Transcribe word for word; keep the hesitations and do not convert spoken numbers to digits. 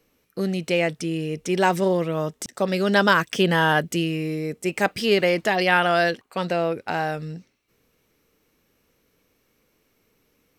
un'idea di, di lavoro, di, come una macchina, di, di capire italiano quando... Um,